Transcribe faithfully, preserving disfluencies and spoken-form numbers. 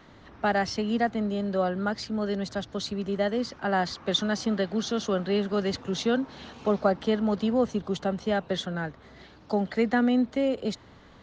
para seguir atendiendo al máximo de nuestras posibilidades a las personas sin recursos o en riesgo de exclusión por cualquier motivo o circunstancia personal. Concretamente,